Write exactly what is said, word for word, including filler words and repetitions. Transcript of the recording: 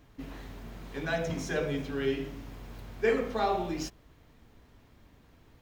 in nineteen seventy-three, they would probably